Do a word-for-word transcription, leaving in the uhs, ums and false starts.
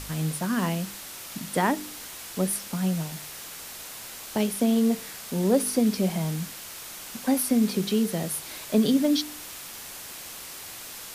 mind's eye, death was final. By saying, listen to him, listen to Jesus, and even